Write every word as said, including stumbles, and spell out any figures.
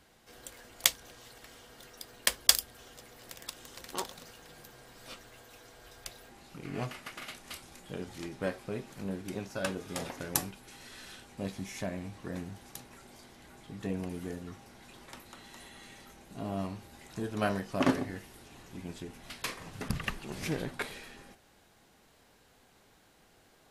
There you go. There's the back plate, and there's the inside of the outside. Nice and shiny, brand new. Dangling badger. Um, here's the memory slot right here. You can see. Check.